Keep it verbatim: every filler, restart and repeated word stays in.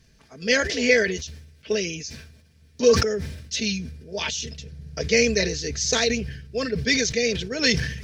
American Heritage plays Booker T. Washington, a game that is exciting, one of the biggest games, really.